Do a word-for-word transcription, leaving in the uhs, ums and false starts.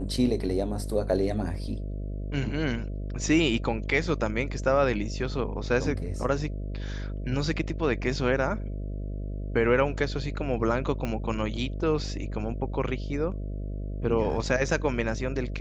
chile que le llamas tú, acá le llaman ají. Ujú. Sí, y con queso también, que estaba delicioso. O sea, Con ese, queso. ahora sí, no sé qué tipo de queso era, pero era un queso así como blanco, como con hoyitos y como un poco rígido. Pero, o Ya. sea, esa combinación del